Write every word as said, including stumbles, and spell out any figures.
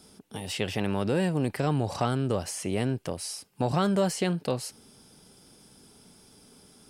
השיר שאני מאוד אוהב, הוא נקרא מוחנדו אסיינטוס. מוחנדו אסיינטוס.